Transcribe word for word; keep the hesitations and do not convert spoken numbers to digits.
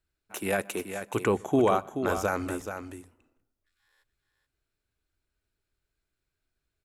yake kutokuwa na dhambi.